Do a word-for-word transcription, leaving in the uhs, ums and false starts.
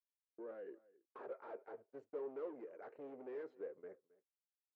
Right. I, I, I just don't know yet. I can't even answer that, man.